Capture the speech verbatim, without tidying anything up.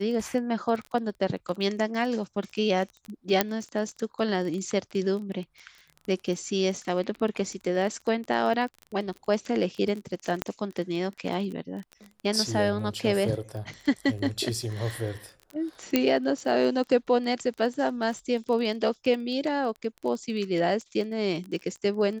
digo, es que es mejor cuando te recomiendan algo porque ya, ya no estás tú con la incertidumbre de que sí está bueno, porque si te das cuenta ahora, bueno, cuesta elegir entre tanto contenido que hay, ¿verdad? Ya no Sí, sabe hay uno mucha qué ver. oferta, hay muchísima oferta. Sí, ya no sabe uno qué poner, se pasa más tiempo viendo qué mira o qué posibilidades tiene de que esté bueno